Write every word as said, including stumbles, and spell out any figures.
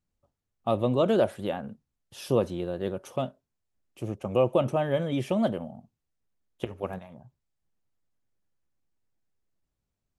啊，文革这段时间涉及的这个穿，就是整个贯穿人的一生的这种这种国产电影。